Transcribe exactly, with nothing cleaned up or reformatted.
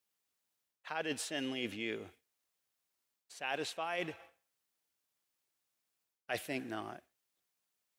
How did sin leave you? Satisfied? I think not.